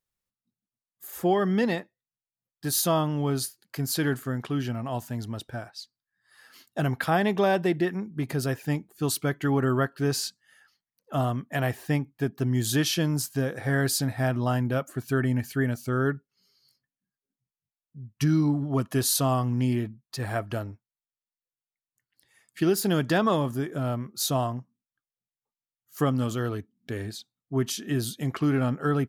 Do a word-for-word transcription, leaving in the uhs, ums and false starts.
for a minute, this song was considered for inclusion on All Things Must Pass. And I'm kind of glad they didn't, because I think Phil Spector would have wrecked this. Um, and I think that the musicians that Harrison had lined up for thirty and a three and a third do what this song needed to have done. If you listen to a demo of the um, song from those early days, which is included on early